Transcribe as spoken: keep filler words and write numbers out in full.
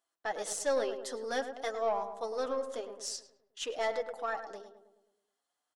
But it's silly to live at all for little things, she added quietly.